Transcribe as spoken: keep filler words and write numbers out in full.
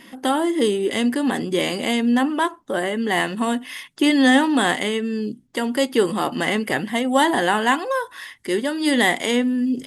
tới thì em cứ mạnh dạn em nắm bắt rồi em làm thôi. Chứ nếu mà em trong cái trường hợp mà em cảm thấy quá là lo lắng á, kiểu giống như là em